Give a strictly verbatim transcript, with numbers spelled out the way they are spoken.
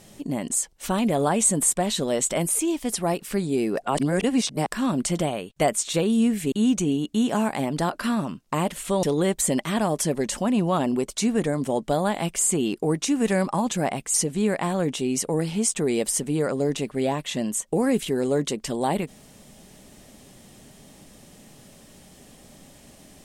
Maintenance. Find a licensed specialist and see if it's right for you at Juvederm dot com today. That's J U V E D E R M dot com. Add full to lips in adults over twenty-one with Juvederm Volbella X C or Juvederm Ultra X. Severe allergies or a history of severe allergic reactions, or if you're allergic to lidocaine.